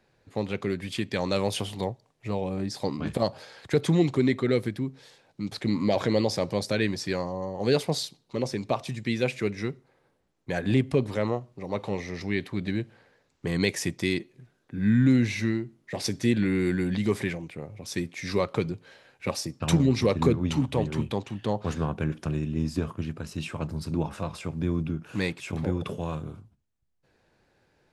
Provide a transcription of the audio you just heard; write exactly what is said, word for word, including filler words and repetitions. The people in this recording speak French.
Enfin, déjà, Call of Duty était en avance sur son temps. Genre, euh, il se rend... Ouais. Enfin, tu vois, tout le monde connaît Call of et tout. Parce que bah, après, maintenant, c'est un peu installé, mais c'est un... On va dire, je pense, maintenant, c'est une partie du paysage, tu vois, du jeu. Mais à l'époque, vraiment, genre moi, quand je jouais et tout au début, mais mec, c'était le jeu. Genre, c'était le, le League of Legends, tu vois. Genre, c'est, tu joues à code. Genre, c'est tout le Clairement, monde joue à c'était le. code Oui, tout le temps, oui, tout le oui. temps, tout le temps. Moi, je me rappelle, putain, les, les heures que j'ai passées sur Advanced Warfare, sur B O deux, Mec, sur oh, B O trois. euh,